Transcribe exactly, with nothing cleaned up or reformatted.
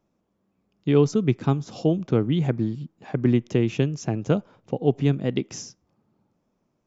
it also becomes home to a rehabilitation centre for opium addicts